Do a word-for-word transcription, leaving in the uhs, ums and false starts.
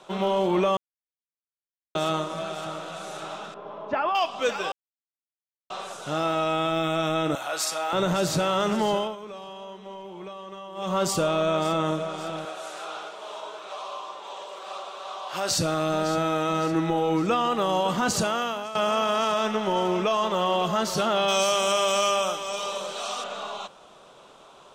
مولا جواب بده حسن حسن مولا مولانا حسن حسن مولانا حسن مولانا حسن